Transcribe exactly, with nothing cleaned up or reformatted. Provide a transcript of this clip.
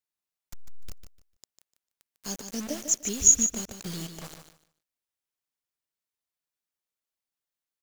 Отгадать песни под клипом.